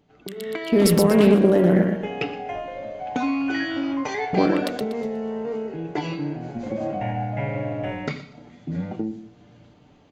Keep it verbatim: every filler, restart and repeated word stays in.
He was born in Leonard. Worked.